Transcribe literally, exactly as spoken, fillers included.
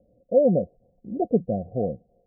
Amos, look at that horse.